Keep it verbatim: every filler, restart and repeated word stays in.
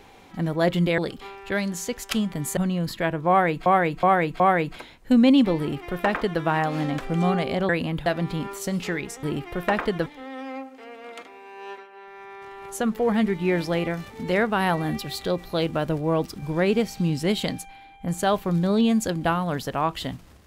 and the legendary during the sixteenth and Antonio Stradivari, Bari, Bari, Bari, who many believe perfected the violin in Cremona, Italy, and seventeenth centuries. Believe perfected the. Some four hundred years later, their violins are still played by the world's greatest musicians and sell for millions of dollars at auction.